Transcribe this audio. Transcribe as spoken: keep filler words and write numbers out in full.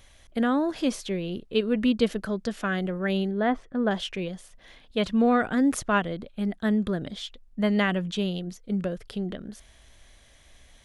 In all history, it would be difficult to find a reign less illustrious, yet more unspotted and unblemished, than that of James in both kingdoms.